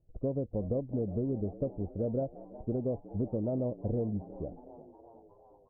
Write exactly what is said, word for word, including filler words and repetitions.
Kowe podobne były do stopu srebra, z którego wykonano relikwiat.